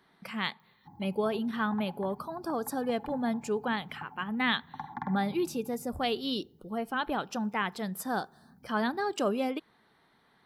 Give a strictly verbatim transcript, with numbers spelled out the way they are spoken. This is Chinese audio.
看，美国银行美国空头策略部门主管卡巴纳，我们预期这次会议不会发表重大政策，考量到九月